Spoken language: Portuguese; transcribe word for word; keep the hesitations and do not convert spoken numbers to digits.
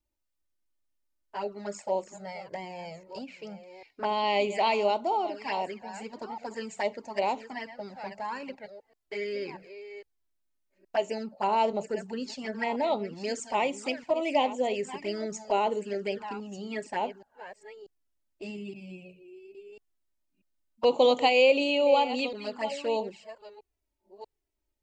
algumas fotos, né? né, Enfim. Mas, ai, eu adoro, cara. Inclusive, eu tô pra fazer um ensaio fotográfico, né? Com, com o Tyler, pra poder fazer um quadro, umas coisas bonitinhas, né? Não, meus pais sempre foram ligados a isso. Tem uns quadros meus bem pequenininhos, sabe? E vou colocar ele e o amigo, meu cachorro.